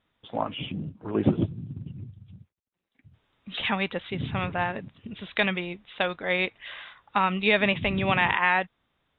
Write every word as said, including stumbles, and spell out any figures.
launch releases. Can't wait to see some of that. It's just going to be so great. Um, do you have anything you want to add